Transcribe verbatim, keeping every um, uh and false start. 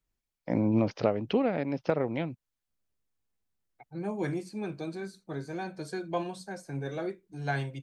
en nuestra aventura, en esta reunión. Ah, no, buenísimo. Entonces, por ese lado, entonces vamos a extender la, vi- la invitación